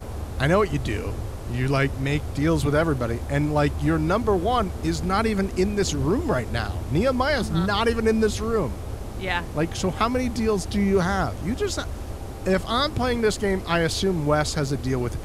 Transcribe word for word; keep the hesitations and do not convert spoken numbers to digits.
I know what you do. You, like, make deals with everybody. And, like, your number one is not even in this room right now. Nehemiah's uh-huh. not even in this room. Yeah. Like, so how many deals do you have? You just... If I'm playing this game, I assume Wes has a deal with